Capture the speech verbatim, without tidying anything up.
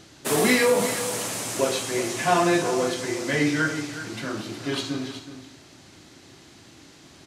The wheel, what's being counted or what's being measured in terms of distance,